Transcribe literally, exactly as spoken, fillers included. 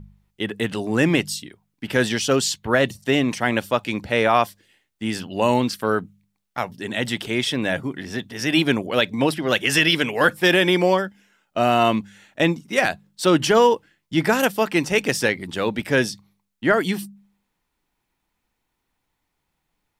It it limits you because you're so spread thin trying to fucking pay off these loans for uh, an education that who is it? Is it even like most people are like, is it even worth it anymore? Um, and yeah, so Joe, you gotta fucking take a second, Joe, because you're you've